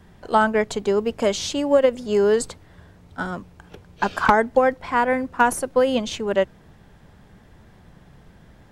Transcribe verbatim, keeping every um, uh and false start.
longer to do because she would have used um, a cardboard pattern possibly, and she would have